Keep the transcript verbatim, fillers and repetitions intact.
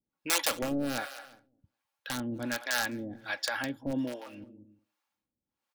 เนื่องจากว่าทางพนักงานเนี่ยอาจจะให้ข้อมูล